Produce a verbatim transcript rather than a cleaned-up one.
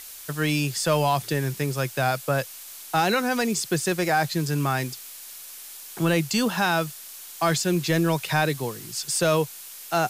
every so often and things like that. But I don't have any specific actions in mind. What I do have are some general categories. So uh,